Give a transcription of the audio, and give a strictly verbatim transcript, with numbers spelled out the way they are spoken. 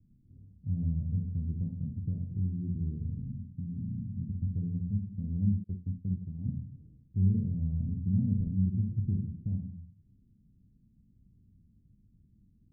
Euh, enfin, je pense, en tout cas, aux yeux de, de, de François Lecointre, qui sont vraiment des situations très différentes. Et, euh, et qui, moi, m'a permis de dire, écoutez, ça,